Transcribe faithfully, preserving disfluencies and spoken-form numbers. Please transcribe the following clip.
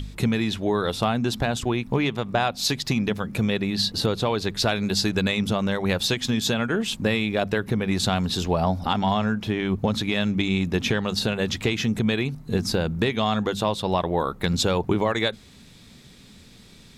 committees were assigned this past week. We have about sixteen different committees, so it's always exciting to see the names on there. We have six new senators. They got their committee assignments as well. I'm honored to once again be the chairman of the Senate Education Committee. It's a big honor, but it's also a lot of work. And so we've already got